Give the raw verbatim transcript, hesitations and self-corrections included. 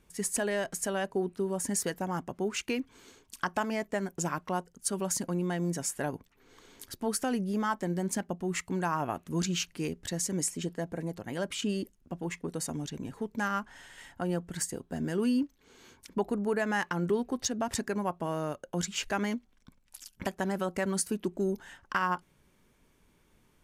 Z celé, z celé koutu vlastně světa má papoušky a tam je ten základ, co vlastně oni mají mít za stravu. Spousta lidí má tendence papouškům dávat voříšky, protože si myslí, že to je pro ně to nejlepší. Papoušku to samozřejmě chutná, oni ho prostě úplně milují. Pokud budeme andulku třeba překrmovat oříškami, tak tam je velké množství tuků a